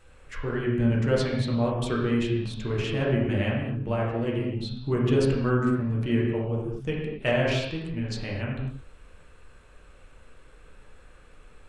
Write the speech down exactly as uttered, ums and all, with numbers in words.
where he had been addressing some observations to a shabby man in black leggings who had just emerged from the vehicle with a thick ash stick in his hand.